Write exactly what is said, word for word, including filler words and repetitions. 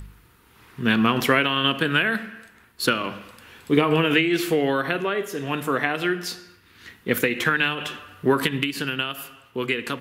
And that mounts right on up in there. So we got one of these for headlights and one for hazards. If they turn out working decent enough, we'll get a couple